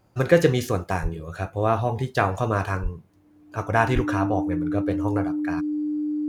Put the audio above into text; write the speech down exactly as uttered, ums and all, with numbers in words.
มันก็จะมีส่วนต่างอยู่อะครับ เพราะว่าห้องที่จองเข้ามาทาง Agoda ที่ลูกค้าบอกเนี่ย มันก็เป็นห้องระดับกลาง